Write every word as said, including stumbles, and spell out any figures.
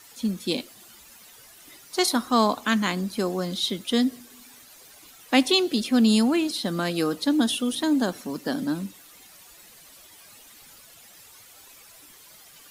境界。这时候阿难就问世尊：白金比丘尼为什么有这么殊胜的福德呢？